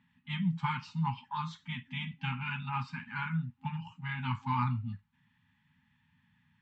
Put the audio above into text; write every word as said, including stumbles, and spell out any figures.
Ebenfalls noch ausgedehntere Nasse-Erlen-Bruchwälder vorhanden.